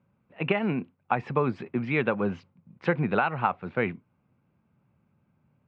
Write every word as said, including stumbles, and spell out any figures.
again, I suppose it was a year that was, certainly the latter half was very